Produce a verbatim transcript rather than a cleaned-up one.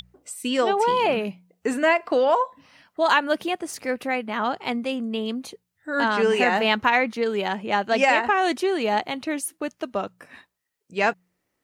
SEAL no team. Way. Isn't that cool? Well, I'm looking at the script right now, and they named her um, Julia. Her vampire Julia. Yeah, like yeah. Vampire Julia enters with the book. Yep.